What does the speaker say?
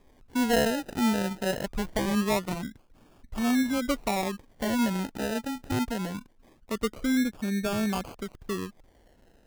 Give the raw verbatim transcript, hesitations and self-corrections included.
He rose and moved with a profound reverence. Upon her besides so many elegant compliments that the queen became very much displeased.